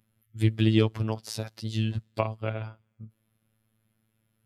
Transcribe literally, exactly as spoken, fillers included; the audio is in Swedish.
Vi blir på något sätt djupare